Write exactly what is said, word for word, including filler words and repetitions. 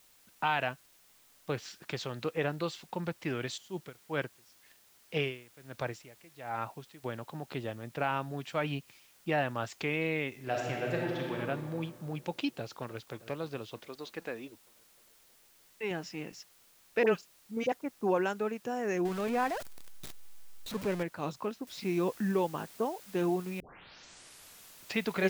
Ara, pues que son do- eran dos competidores súper fuertes, eh, pues me parecía que ya Justo y Bueno como que ya no entraba mucho ahí y además que las tiendas de Justo y Bueno eran muy, muy poquitas con respecto a las de los otros dos que te digo. Sí, así es. Pero s- mira que tú hablando ahorita de De Uno y Ara, Supermercados con Subsidio lo mató De Uno y Ara. Sí, ¿tú crees